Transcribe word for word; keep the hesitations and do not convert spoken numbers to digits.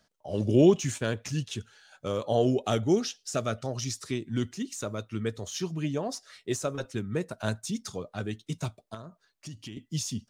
En gros, tu fais un clic euh, en haut à gauche, ça va t'enregistrer le clic, ça va te le mettre en surbrillance et ça va te le mettre un titre avec étape un, cliquez ici.